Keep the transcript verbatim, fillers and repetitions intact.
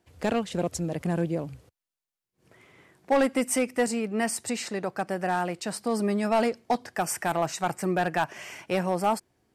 Karel Schwarzenberg narodil. Politici, kteří dnes přišli do katedrály, často zmiňovali odkaz Karla Schwarzenberga. Jeho zástupce